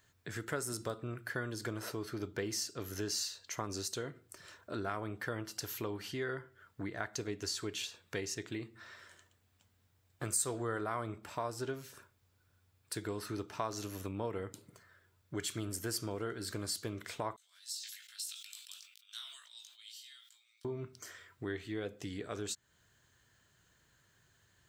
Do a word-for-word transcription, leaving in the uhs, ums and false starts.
If we press this button, current is going to flow through the base of this transistor, allowing current to flow here. We activate the switch basically. And so we're allowing positive to go through the positive of the motor, which means this motor is going to spin clockwise. If you press the blue button, now we're all the way here, boom, boom. We're here at the other side.